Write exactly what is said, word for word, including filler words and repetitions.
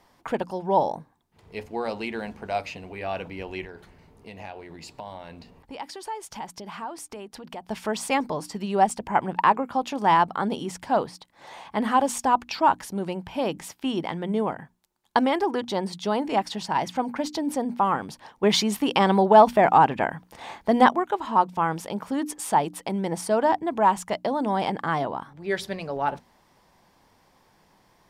critical role. If we're a leader in production, we ought to be a leader in how we respond. The exercise tested how states would get the first samples to the U S Department of Agriculture lab on the East Coast, and how to stop trucks moving pigs, feed, and manure. Amanda Lutjens joined the exercise from Christensen Farms, where she's the animal welfare auditor. The network of hog farms includes sites in Minnesota, Nebraska, Illinois, and Iowa. We are spending a lot of